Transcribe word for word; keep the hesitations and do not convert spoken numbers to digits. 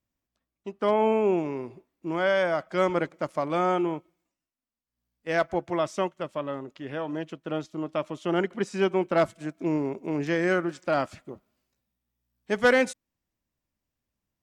Então, não é a Câmara que está falando, é a população que está falando, que realmente o trânsito não está funcionando e que precisa de um, tráfico de, um, um engenheiro de tráfego. Referente